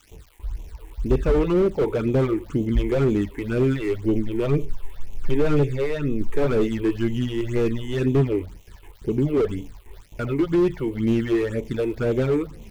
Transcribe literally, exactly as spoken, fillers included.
nde tawno ko gandal tugningal e pinal e gonginal pinal hen kala ina jogii hen yiyande mum ko ɗum waɗi anduɓe tugniɓe hakkilantagal